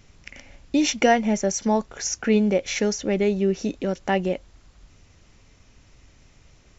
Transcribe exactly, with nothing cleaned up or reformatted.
each gun has a small screen that shows whether you hit your target